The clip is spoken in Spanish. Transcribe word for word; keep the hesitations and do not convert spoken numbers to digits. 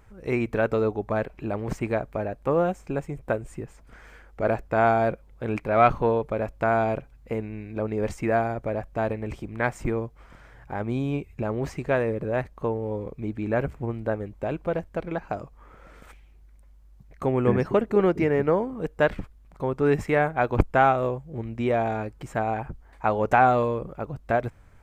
y trato de ocupar la música para todas las instancias, para estar en el trabajo, para estar en la universidad, para estar en el gimnasio. A mí la música de verdad es como mi pilar fundamental para estar relajado. Como lo mejor que uno tiene, ¿no? Estar, como tú decías, acostado, un día quizás agotado, acostar